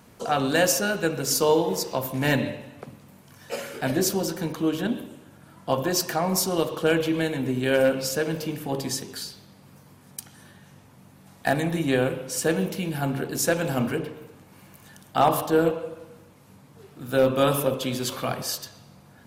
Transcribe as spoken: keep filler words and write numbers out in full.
are lesser than the souls of men. And this was the conclusion of this council of clergymen in the year seventeen forty-six. And in the year seventeen hundred, seven hundred, after the birth of Jesus Christ,